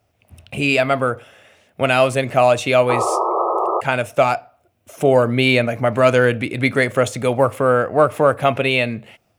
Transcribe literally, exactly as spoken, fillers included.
he, I remember when I was in college, he always kind of thought for me and like my brother, it'd be, it'd be great for us to go work for, work for a company and,